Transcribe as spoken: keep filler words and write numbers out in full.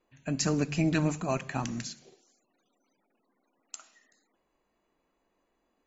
until the kingdom of God comes.